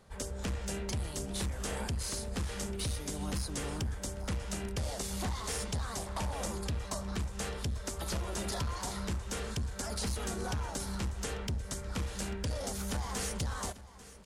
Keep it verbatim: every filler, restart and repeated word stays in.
Dangerous. You sure you want some more? Live fast, die old. I don't wanna die, I just wanna love. Live fast, die.